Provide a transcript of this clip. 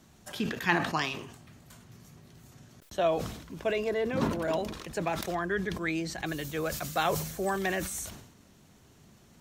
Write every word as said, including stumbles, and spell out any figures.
Keep it kind of plain. So I'm putting it in a grill. It's about four hundred degrees. I'm going to do it about four minutes